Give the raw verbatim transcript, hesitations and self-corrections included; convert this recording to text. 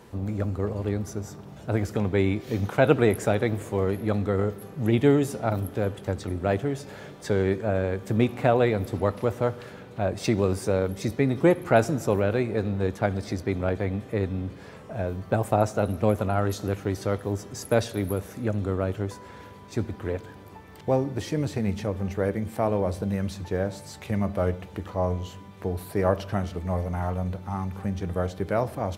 Younger audiences. I think it's going to be incredibly exciting for younger readers and uh, potentially writers to, uh, to meet Kelly and to work with her. Uh, she was, uh, she's been a great presence already in the time that she's been writing in uh, Belfast and Northern Irish literary circles, especially with younger writers. She'll be great. Well, the Seamus Heaney Children's Writing Fellow, as the name suggests, came about because both the Arts Council of Northern Ireland and Queen's University Belfast